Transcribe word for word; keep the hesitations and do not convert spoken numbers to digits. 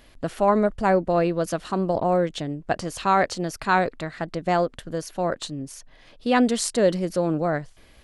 The former ploughboy was of humble origin, but his heart and his character had developed with his fortunes. He understood his own worth.